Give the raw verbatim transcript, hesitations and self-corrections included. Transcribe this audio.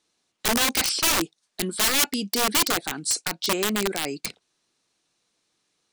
Yno gellir, yn fab i David Evans a Jane ei wraig.